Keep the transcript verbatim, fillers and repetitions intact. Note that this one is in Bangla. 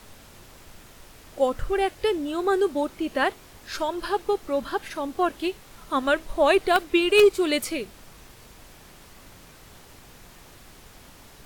কঠোর একটা নিয়মানুবর্তিতার সম্ভাব্য প্রভাব সম্পর্কে আমার ভয়টা বেড়েই চলেছে।